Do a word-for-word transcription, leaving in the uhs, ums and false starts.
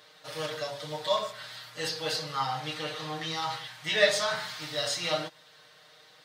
del automotor es pues una microeconomía diversa y de así al